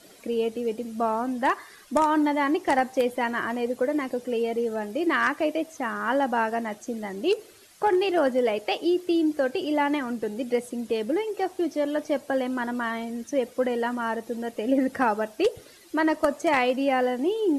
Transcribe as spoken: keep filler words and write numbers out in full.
Creativity బాగుందా బాగున్నదా అని ఖరాబ్ చేశానా అనేది కూడా నాకు క్లియర్ ఇవ్వండి. నాకైతే చాలా బాగా నచ్చిందండి. కొన్ని రోజులైతే ఈ థీమ్ తోటి ఇలానే ఉంటుంది డ్రెస్సింగ్ టేబుల్. ఇంకా ఫ్యూచర్లో చెప్పలేం, మన మైండ్స్ ఎప్పుడు ఎలా మారుతుందో తెలియదు కాబట్టి మనకు వచ్చే ఐడియాలని